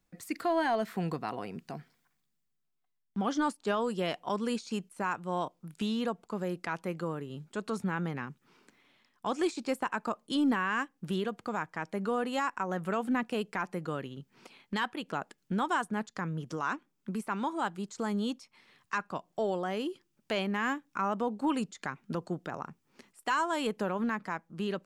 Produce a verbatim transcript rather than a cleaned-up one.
psykole, ale fungovalo im to. Možnosťou je odlíšiť sa vo výrobkovej kategórii. Čo to znamená? Odlíšite sa ako iná výrobková kategória, ale v rovnakej kategórii. Napríklad nová značka mydla by sa mohla vyčleniť ako olej, pena alebo gulička do kúpela. Stále je to rovnaká výrobková